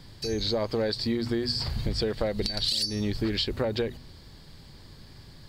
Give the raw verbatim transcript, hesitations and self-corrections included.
They just authorized to use these and certified by National Indian Youth Leadership Project.